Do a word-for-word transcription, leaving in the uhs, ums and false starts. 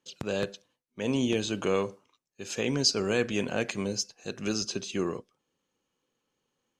that, many years ago, a famous Arabian alchemist had visited Europe.